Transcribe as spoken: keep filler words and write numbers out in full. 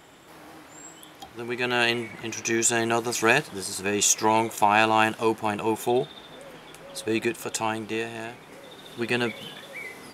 Then we're gonna in introduce another thread. This is a very strong Fireline zero point zero four. It's very good for tying deer hair. We're gonna